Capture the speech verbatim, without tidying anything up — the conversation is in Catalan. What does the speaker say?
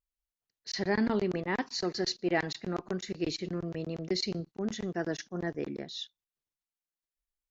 Seran eliminats els aspirants que no aconsegueixin un mínim de cinc punts en cadascuna d'elles.